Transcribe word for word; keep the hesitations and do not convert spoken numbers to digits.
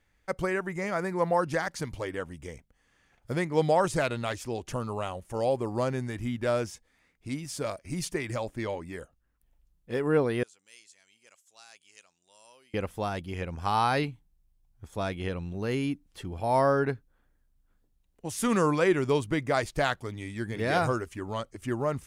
I played every game. I think Lamar Jackson played every game. I think Lamar's had a nice little turnaround for all the running that he does. He's uh, he stayed healthy all year. It really is amazing. I mean, you get a flag, you hit him low. You get a flag, you hit him high. A flag, you hit him late, too hard. Well, sooner or later, those big guys tackling you, you're going to yeah. get hurt if you run if you run